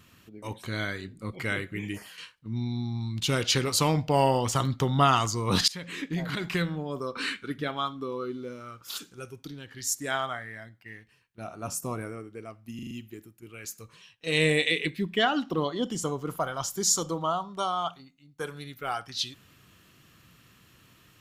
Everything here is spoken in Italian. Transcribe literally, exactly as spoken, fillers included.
Ok, ok, quindi mm, cioè ce lo so un po' San Tommaso, cioè, in Eh, qualche modo richiamando il- la dottrina cristiana e anche la, la storia no, della Bibbia e tutto il resto. E, e- e più che altro io ti stavo per fare la stessa domanda in, in termini pratici.